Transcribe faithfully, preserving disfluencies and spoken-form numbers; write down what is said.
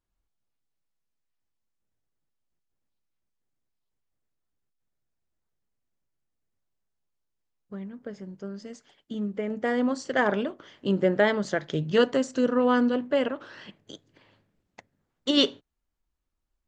Bueno, pues entonces intenta demostrarlo, intenta demostrar que yo te estoy robando al perro y, y